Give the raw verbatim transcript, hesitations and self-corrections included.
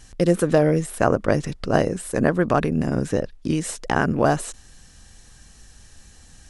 It is a very celebrated place, and everybody knows it, east and west.